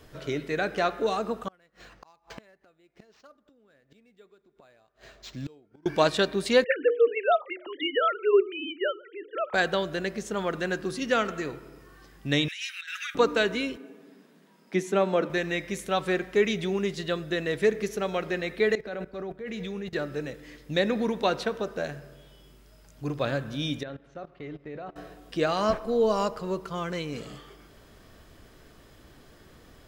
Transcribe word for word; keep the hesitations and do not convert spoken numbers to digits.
खेल तेरा क्या को आख खाने आखे ता वेखे सब तू है जिनी जगत पाया लो गुरु पातशाह तुसी है तुसी जानदे हो जी किस तरह पैदा होंदे ने किस तरह मरदे ने तुसी जानदे हो नहीं नहीं पता जी किस तरह मरदे ने किस तरह फिर केड़ी जून विच जमदे ने फिर किस तरह मरदे ने केड़े कर्म करो केड़ी जून विच जांदे ने मैनू गुरु पातशाह पता है गुरु पाया जी जान सब खेल तेरा क्या को आख वखाने